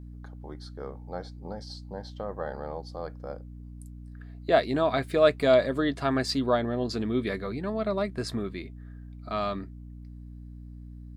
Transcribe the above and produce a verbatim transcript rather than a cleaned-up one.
a couple weeks ago. Nice, nice, nice job, Ryan Reynolds. I like that. Yeah, you know, I feel like uh, every time I see Ryan Reynolds in a movie, I go, you know what, I like this movie. Um,